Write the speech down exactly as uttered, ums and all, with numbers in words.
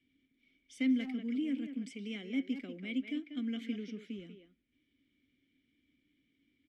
Sembla que volia reconciliar l'èpica homèrica amb la filosofia.